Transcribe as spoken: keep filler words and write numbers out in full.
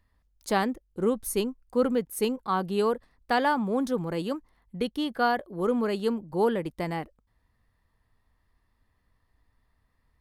சந்த், ரூப் சிங், குர்மித் சிங் ஆகியோர் தலா மூன்று முறையும், டிக்கி கார் ஒரு முறையும் கோல் அடித்தனர்.